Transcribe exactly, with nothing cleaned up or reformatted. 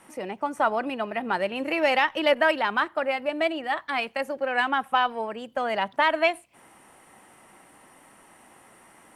Con Sabor, mi nombre es Madeline Rivera y les doy la más cordial bienvenida a este su programa favorito de las tardes,